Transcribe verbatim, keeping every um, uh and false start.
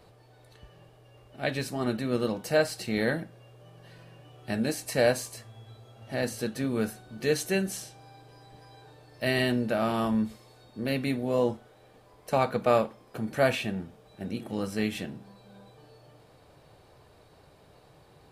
I just want to do a little test here, and this test has to do with distance, and um, maybe we'll talk about compression and equalization.